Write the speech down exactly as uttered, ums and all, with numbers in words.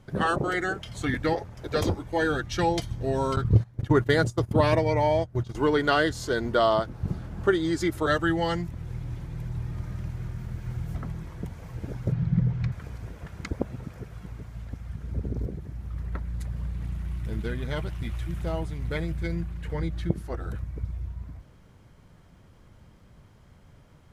the carburetor, so you don't, it doesn't require a choke or to advance the throttle at all, which is really nice and uh, pretty easy for everyone. And there you have it, the two thousand Bennington twenty-two footer.